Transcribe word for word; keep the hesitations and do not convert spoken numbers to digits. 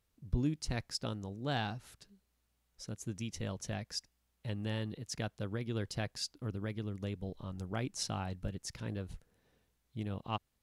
blue text on the left, so that's the detail text, and then it's got the regular text or the regular label on the right side, but it's kind of, you know, off.